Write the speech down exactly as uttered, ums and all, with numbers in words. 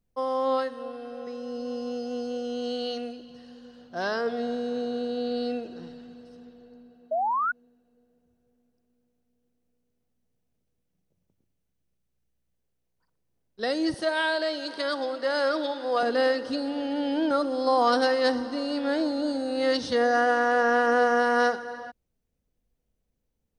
آمين. ليس عليك هداهم ولكن الله يهدي من يشاء